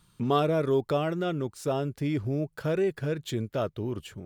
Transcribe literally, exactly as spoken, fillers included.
મારા રોકાણના નુકસાનથી હું ખરેખર ચિંતાતુર છું.